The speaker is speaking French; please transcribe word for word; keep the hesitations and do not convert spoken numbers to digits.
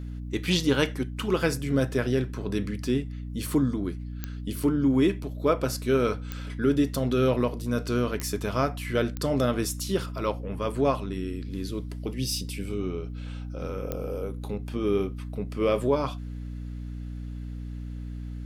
Et puis je dirais que tout le reste du matériel pour débuter, il faut le louer. Il faut le louer, pourquoi ? Parce que le détendeur, l'ordinateur, et cetera, tu as le temps d'investir. Alors on va voir les, les autres produits, si tu veux, euh, qu'on peut, qu'on peut avoir.